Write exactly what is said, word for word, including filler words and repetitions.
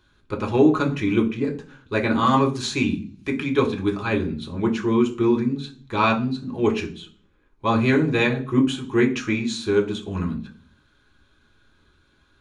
but the whole country looked yet like an arm of the sea, thickly dotted with islands, on which rose buildings, gardens, and orchards, while here and there groups of great trees served as ornament.